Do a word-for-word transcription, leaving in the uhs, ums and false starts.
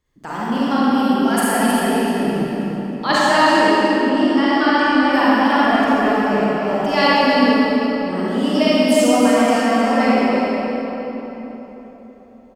ತಾನ್ ನಿಮ್ಮ ಮಮ್ಮಿ ಉಮ್ಮಾ ಸರಿ ಸರಿ ಅಂದ್ರು. ಅಷ್ಟಾದ್ರೂ ನೀನ್ ನನ್ ಮಾತಿನ್ ಮೇಲೆ ಅನುಮಾನ ಪಡ್ತಿರೋಕೆ ಅತಿ ಆಯ್ತು ನಿಂದು. ನಾನೀಗ್ಲೇ ನಿನ್ ಸ್ಟೋರ್ ಮ್ಯಾನೇಜರ್‌ನ ಹತ್ರ ಹೋಗ್ಬೇಕು.